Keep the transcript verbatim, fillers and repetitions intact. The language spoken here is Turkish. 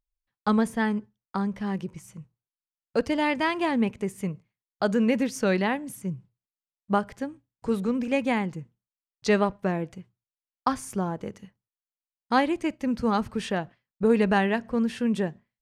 Ama sen anka gibisin. Ötelerden gelmektesin. Adın nedir söyler misin? Baktım, kuzgun dile geldi. Cevap verdi. Asla dedi. Hayret ettim tuhaf kuşa, böyle berrak konuşunca.